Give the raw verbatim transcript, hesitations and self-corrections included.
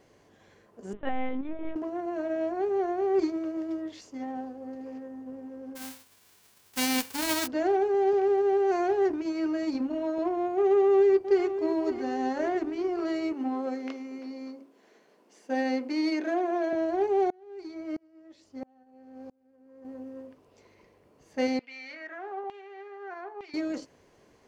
занимаешься куда, милый мой, ты куда, милый мой, собираешься? Собираюсь.